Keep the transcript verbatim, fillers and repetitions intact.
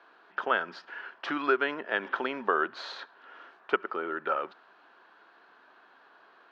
cleansed, two living and clean birds, typically they're doves,